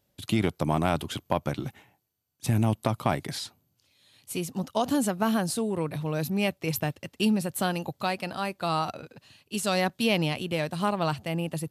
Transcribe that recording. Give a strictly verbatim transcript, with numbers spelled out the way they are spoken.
kirjoittamaan ajatukset paperille. Sehän auttaa kaikessa. Siis, mutta oothan sä vähän suuruudenhullu, jos miettii sitä, että, että ihmiset saa niinku kaiken aikaa isoja ja pieniä ideoita. Harva lähtee niitä sitten